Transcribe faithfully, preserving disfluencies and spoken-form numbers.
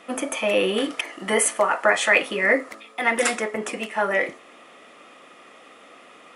I'm going to take this flat brush right here, and I'm going to dip into the color